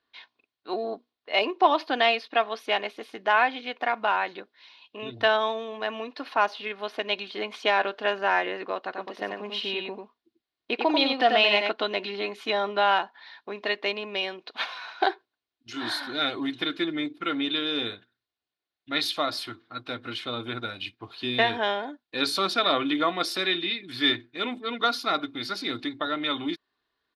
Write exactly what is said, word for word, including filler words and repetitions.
O é imposto, né, isso pra você, a necessidade de trabalho. Uhum. Então, é muito fácil de você negligenciar outras áreas, igual tá Tá acontecendo acontecendo contigo. contigo. E E comigo comigo também, também, né, que né. eu tô negligenciando a o entretenimento. Justo. É, o entretenimento pra mim ele é mais fácil, até pra te falar a verdade, porque Aham. é só, sei lá, eu ligar uma série ali, ver. Eu não eu não gasto nada com isso. Assim, eu tenho que pagar minha luz